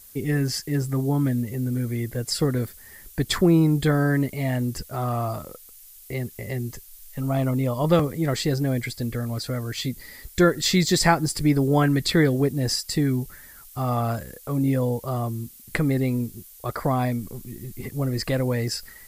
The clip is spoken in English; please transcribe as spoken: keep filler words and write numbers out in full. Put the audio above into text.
is is the woman in the movie that's sort of between Dern and uh and and and Ryan O'Neal. Although, you know, she has no interest in Dern whatsoever. She Dern, she just happens to be the one material witness to uh O'Neal um committing a crime, one of his getaways,